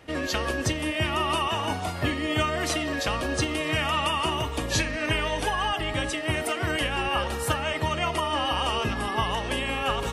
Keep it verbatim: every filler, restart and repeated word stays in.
上交，女儿心上交，石榴花的个结字儿呀，赛过了玛瑙呀。